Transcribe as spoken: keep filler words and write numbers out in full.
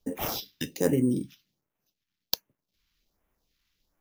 Academy.